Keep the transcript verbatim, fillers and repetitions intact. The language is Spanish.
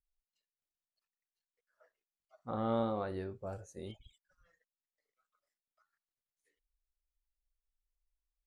Ah, Valledupar, sí.